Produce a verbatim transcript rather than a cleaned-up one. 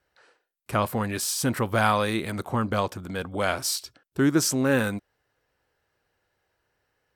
California's Central Valley and the Corn Belt of the Midwest. Through this lens,